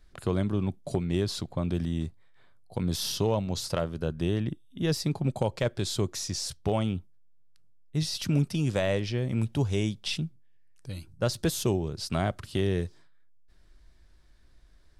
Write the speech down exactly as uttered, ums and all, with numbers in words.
Porque eu lembro no começo, quando ele começou a mostrar a vida dele, e assim como qualquer pessoa que se expõe, existe muita inveja e muito hate Tem. das pessoas, né? Porque